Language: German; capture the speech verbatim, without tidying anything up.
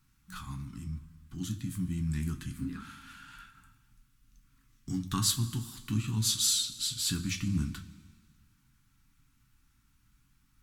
kam, im Positiven wie im Negativen. Ja. Und das war doch durchaus sehr bestimmend.